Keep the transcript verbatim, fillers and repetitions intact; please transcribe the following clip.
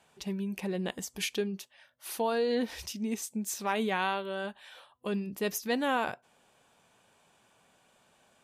Terminkalender ist bestimmt voll die nächsten zwei Jahre und selbst wenn er